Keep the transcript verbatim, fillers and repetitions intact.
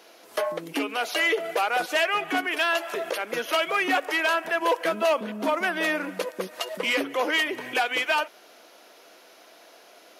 Yo nací para ser un caminante, también soy muy aspirante buscando mi porvenir y escogí la vida.